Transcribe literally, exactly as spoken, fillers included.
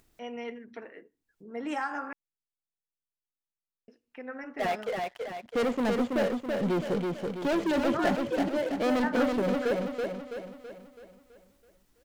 en el... Me he liado, que no me he enterado. ¿Quieres una pista? Dice, dice. ¿Qué es lo que está en el presente?